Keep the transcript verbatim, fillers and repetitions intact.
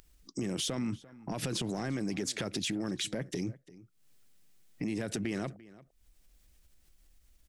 you know, some offensive lineman that gets cut that you weren't expecting, and you'd have to be an up.